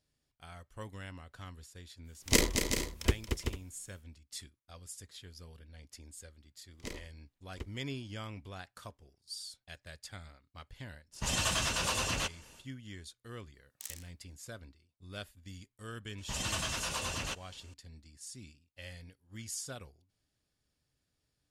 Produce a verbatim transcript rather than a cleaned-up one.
Our program, our conversation this morning, nineteen seventy-two. I was six years old in nineteen seventy-two, and like many young black couples at that time, my parents, a few years earlier in nineteen seventy, left the urban streets of Washington, D C and resettled